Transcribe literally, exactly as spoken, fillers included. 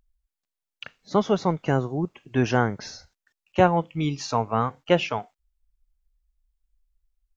cent soixante-quinze route de Ginx, quarante mille cent vingt Cachan